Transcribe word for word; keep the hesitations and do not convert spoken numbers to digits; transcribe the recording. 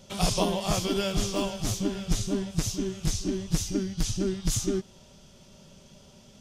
أبو عبد الله